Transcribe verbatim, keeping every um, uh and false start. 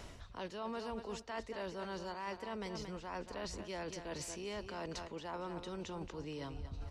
Els homes a un costat i les dones a l'altre, menys nosaltres i els Garcia, que ens posàvem junts on podíem.